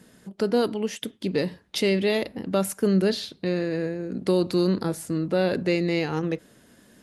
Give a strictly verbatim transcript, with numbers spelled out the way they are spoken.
Noktada buluştuk gibi. Çevre baskındır. Ee, doğduğun aslında D N An